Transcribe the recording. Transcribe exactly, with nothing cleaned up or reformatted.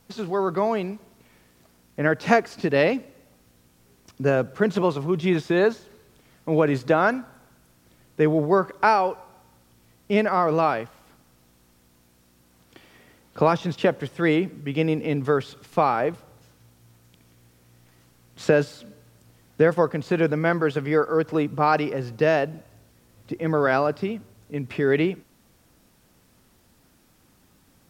This is where we're going in our text today. The principles of who Jesus is and what he's done, they will work out in our life. Colossians chapter three, beginning in verse five, says, "Therefore consider the members of your earthly body as dead to immorality, impurity,